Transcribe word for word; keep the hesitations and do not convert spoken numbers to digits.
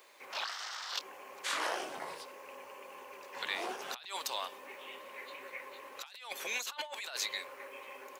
그래 가디언부터 와. 가디언 공삼업이다 지금.